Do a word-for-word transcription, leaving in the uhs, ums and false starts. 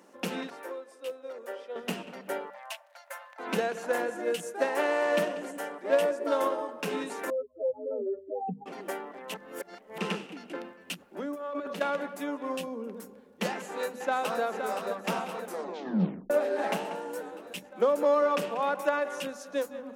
peaceful solution. Just as it stands, there's no peaceful solution. We want majority rule, yes, in South Africa. No more apartheid system.